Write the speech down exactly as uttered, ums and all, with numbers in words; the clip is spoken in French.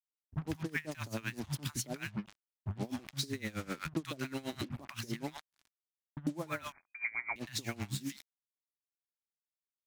Vous pouvez le faire sur la résidence principale, rembourser euh, totalement ou partiellement, ou alors une assurance vie